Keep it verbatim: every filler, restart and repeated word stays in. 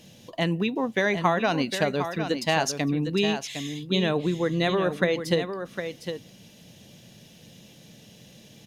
And we were very and hard we on each other through the task. I mean, we, I mean, we, you know, we were never you know, afraid we were to, never afraid to